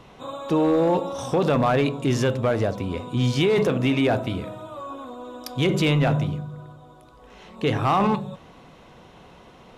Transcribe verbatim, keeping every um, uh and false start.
तो खुद हमारी इज्जत बढ़ जाती है। ये तब्दीली आती है, ये चेंज आती है कि हम